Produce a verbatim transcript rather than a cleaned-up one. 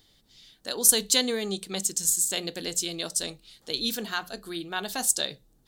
They're also genuinely committed to sustainability and yachting. They even have a green manifesto.